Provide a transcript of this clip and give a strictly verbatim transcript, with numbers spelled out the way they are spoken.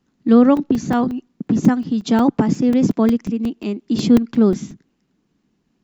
Lorong Pisang Pisang Hijau, Pasir Ris Polyclinic and Yishun Close.